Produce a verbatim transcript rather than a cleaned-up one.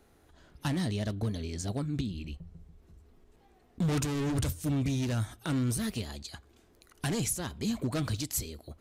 anali atagoneleza kwambiri. Moto utafumbira amzake aja anayesabe kukankha chitseko